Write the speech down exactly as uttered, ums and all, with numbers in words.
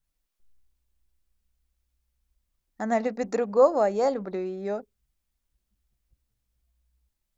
она любит другого а я люблю ее